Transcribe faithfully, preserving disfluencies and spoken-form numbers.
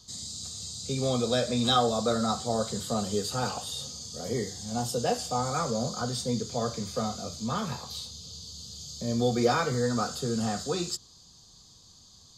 he wanted to let me know I better not park in front of his house right here. And I said, that's fine, I won't. I just need to park in front of my house. And we'll be out of here in about two and a half weeks.